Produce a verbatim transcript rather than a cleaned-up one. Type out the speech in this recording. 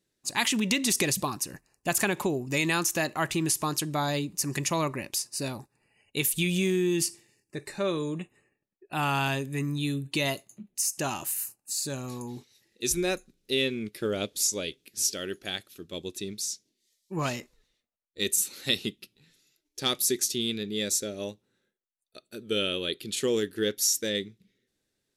So actually, we did just get a sponsor. That's kind of cool. They announced that our team is sponsored by some controller grips. So if you use the code, uh, then you get stuff. So isn't that in Corrupt's like starter pack for bubble teams? What? It's like top sixteen in E S L, the like controller grips thing,